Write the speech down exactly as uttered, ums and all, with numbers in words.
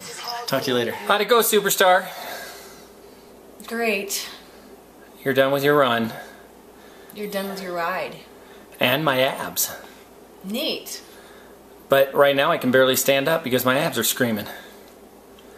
Talk to you later. How'd it go, superstar? Great. You're done with your run. You're done with your ride. And my abs. Neat. But right now I can barely stand up because my abs are screaming.